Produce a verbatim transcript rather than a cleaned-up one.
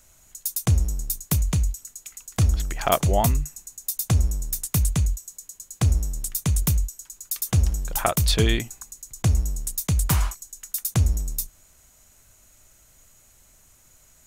This will be hut one. Got hut two.